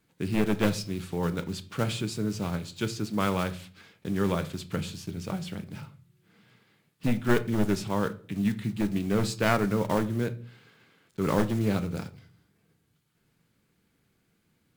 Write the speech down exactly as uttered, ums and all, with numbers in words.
that he had a destiny for and that was precious in his eyes, just as my life and your life is precious in his eyes right now. He gripped me with his heart, and you could give me no stat or no argument that would argue me out of that.